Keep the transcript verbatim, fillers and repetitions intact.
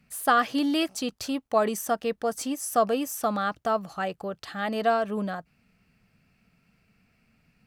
साहिलले चिट्ठी पढिसकेपछि सबै समाप्त भएको ठानेर रुन